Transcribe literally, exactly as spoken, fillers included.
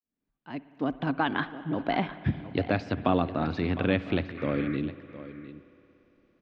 Tuo takana nopea. Ja tässä palataan siihen reflektoinnin